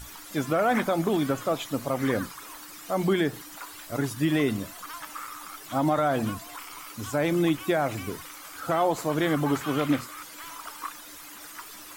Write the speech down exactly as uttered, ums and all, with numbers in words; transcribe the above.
И с дарами там было и достаточно проблем. Там были разделения, аморальность, взаимные тяжбы, хаос во время богослужебных